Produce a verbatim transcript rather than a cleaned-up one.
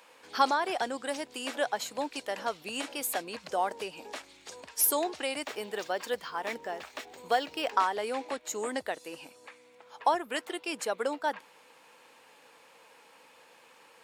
हमारे अनुग्रह तीव्र अश्वों की तरह वीर के समीप दौड़ते हैं। सोम प्रेरित इंद्र वज्र धारण कर बल के आलयों को चूर्ण करते हैं और वृत्र के जबड़ों का